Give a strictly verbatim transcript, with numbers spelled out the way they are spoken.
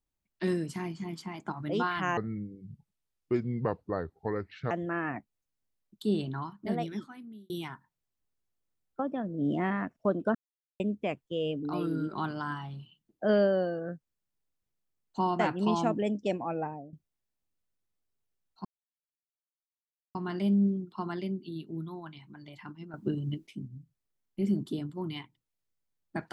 เออใช่ใช่ใช่ต่อเป็นบ้านมันเป็นแบบหลายคอลเลกชันมากเก๋เนาะเดี๋ยวนี้ไม่ค่อยมีอ่ะก็เดี๋ยวนี้อ่ะคนก็เล่นแต่เกมเอในอออนไลน์เออพอแบแต่บพนี่อไม่ชอบเล่นเกมออนไลน์พอมาเล่นพอมาเล่นอีอูโนเนี่ยมันเลยทำให้แบบเออนึกถึงนึกถึงเกมพวกเนี้ยแบบ